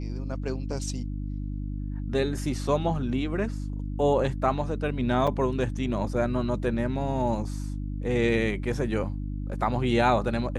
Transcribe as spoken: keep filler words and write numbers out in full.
de una pregunta así. Del si somos libres o estamos determinados por un destino. O sea, no, no tenemos, eh, qué sé yo, estamos guiados, tenemos,